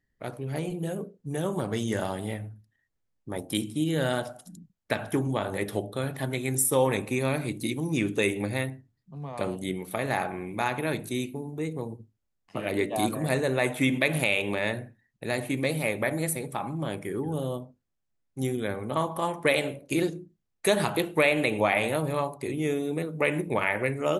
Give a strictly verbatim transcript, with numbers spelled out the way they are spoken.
Và tôi thấy nếu nếu mà bây giờ nha, mà chỉ chỉ ờ, tập trung vào nghệ thuật á, tham gia game show này kia thôi thì chỉ muốn nhiều tiền mà ha. Đúng rồi. Cần gì mà phải làm ba cái đó thì chi cũng không biết luôn. Hoặc là Thì giờ giờ chị cũng thể này lên livestream bán hàng mà. Livestream bán hàng, bán mấy cái sản phẩm mà kiểu ờ, như là nó có brand, kiểu kết hợp cái brand đàng hoàng đó, hiểu không, kiểu như mấy brand nước ngoài, brand lớn